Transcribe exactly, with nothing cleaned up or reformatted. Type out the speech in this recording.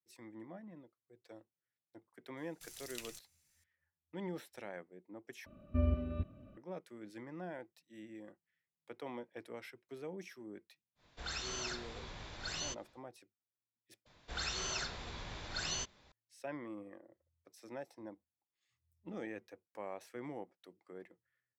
Обратим внимание на какой-то на какой-то момент, который вот, ну, не устраивает. Но почему проглатывают, заминают, и потом э- эту ошибку заучивают, и всё на автомате исп- сами подсознательно, ну, я это по своему опыту говорю,